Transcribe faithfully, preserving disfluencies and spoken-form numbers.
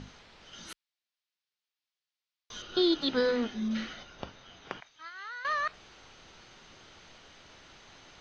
いい気分。